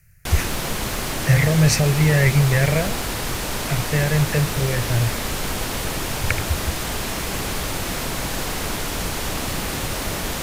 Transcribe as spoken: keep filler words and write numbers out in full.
Erromesaldia egin beharra artearen tenpluetara.